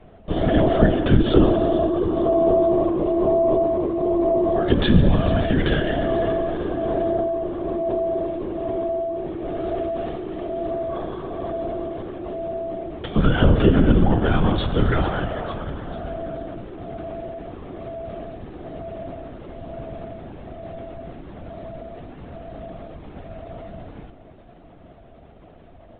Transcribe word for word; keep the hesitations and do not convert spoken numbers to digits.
Feel free to do so. Or continue on with your day. With a healthier and more balanced third eye.